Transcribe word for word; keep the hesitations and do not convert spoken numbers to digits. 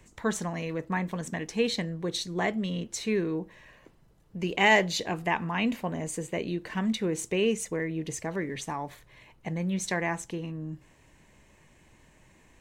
personally with mindfulness meditation, which led me to the edge of that mindfulness, is that you come to a space where you discover yourself, and then you start asking,